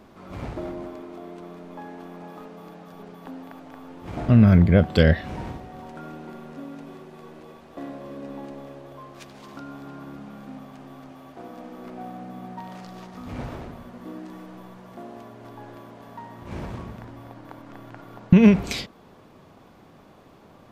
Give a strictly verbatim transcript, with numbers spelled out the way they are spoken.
I don't know how to get up there.